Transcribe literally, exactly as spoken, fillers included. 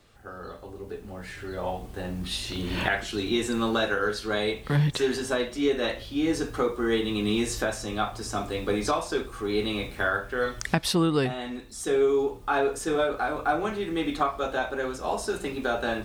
her a little bit more shrill than she actually is in the letters, right? Right. So there's this idea that he is appropriating and he is fessing up to something, but he's also creating a character. Absolutely. And so I so I, I, I wanted you to maybe talk about that, but I was also thinking about that in